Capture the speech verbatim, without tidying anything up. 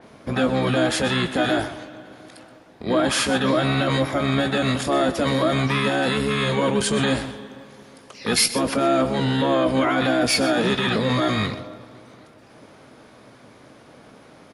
وحده لا شريك له، وأشهد أن محمدًا خاتم أنبيائه ورسله، اصطفاه الله على سائر الأمم.